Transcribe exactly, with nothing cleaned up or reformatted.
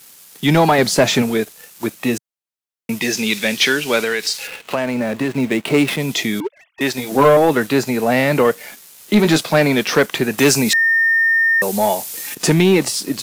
You know my obsession with, with Disney, Disney adventures, whether it's planning a Disney vacation to Disney World or Disneyland, or even just planning a trip to the Disney Mall. To me, it's it's